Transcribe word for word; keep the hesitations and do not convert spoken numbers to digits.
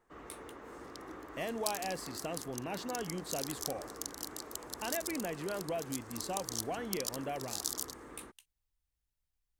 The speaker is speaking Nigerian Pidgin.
N Y S C stands for National Youth Service Corps, and every Nigerian graduate deserves one year under R A M.